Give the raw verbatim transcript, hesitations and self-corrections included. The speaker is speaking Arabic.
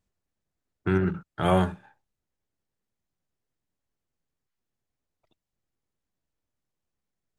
امم اه.